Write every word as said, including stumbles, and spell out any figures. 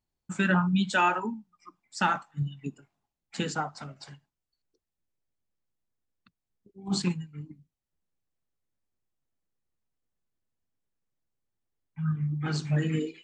फिर हम ही चारों साथ में हैं अभी तक, छह सात साल से। वो सीन है भाई। हम्म, बस भाई यही